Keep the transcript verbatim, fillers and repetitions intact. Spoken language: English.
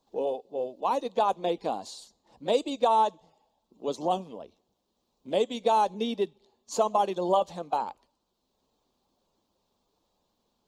well, well, why did God make us? Maybe God was lonely. Maybe God needed somebody to love him back.